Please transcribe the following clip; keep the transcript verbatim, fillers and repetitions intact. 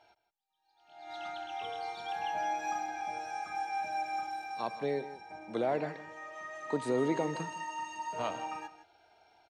आपने बुलाया डैड? कुछ जरूरी काम था? हाँ,